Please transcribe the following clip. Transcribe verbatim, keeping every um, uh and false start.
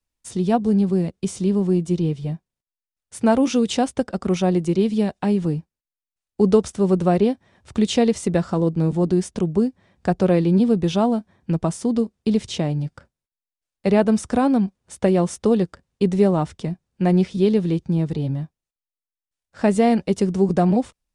яблоневые и сливовые деревья. Снаружи участок окружали деревья айвы. Удобства во дворе включали в себя холодную воду из трубы, которая лениво бежала на посуду или в чайник. Рядом с краном стоял столик и две лавки, на них ели в летнее время. Хозяин этих двух домов